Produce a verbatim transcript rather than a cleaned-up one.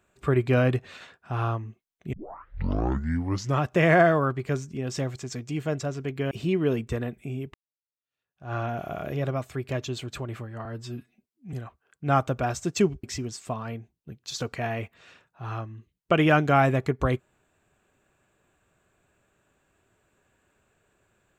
pretty good. Um, you know, he was not there, or because, you know, San Francisco defense hasn't been good. He really didn't. He, uh, he had about three catches for twenty-four yards. You know, not the best. The two weeks he was fine, like just okay. Um, but a young guy that could break